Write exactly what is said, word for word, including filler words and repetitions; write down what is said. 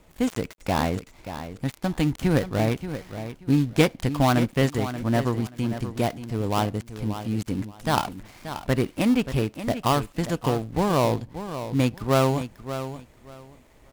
physics, guys. There's something to it, right? We get to quantum physics whenever we seem to get to a lot of this confusing stuff. But it indicates that our physical world may grow